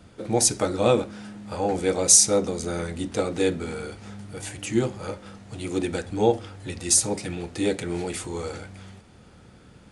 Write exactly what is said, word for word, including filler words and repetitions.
C'est pas grave, hein, on verra ça dans un Guitar Deb euh, futur, hein, au niveau des battements, les descentes, les montées, à quel moment il faut... Euh,